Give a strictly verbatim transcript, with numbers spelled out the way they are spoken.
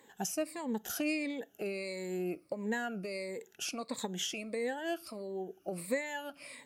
הספר מתחיל אומנם בשנות החמישים בערך, הוא עובר